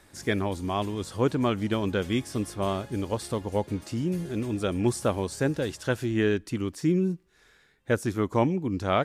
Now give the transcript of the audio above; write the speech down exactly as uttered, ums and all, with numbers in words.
Scanhaus Marlow ist heute mal wieder unterwegs und zwar in Rostock-Rockentien in unserem Musterhaus Center. Ich treffe hier Thilo Ziemel. Herzlich willkommen, guten Tag.